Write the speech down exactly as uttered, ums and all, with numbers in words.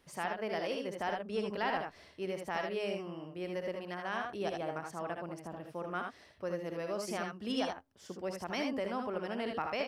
de la ley, de estar bien clara y de estar bien, bien determinada y, y además ahora con esta reforma pues desde luego se amplía supuestamente, ¿no? Por lo menos en el papel,